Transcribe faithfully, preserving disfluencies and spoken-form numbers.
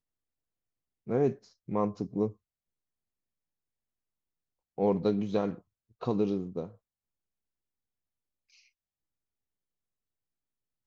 Evet, mantıklı. Orada güzel kalırız da.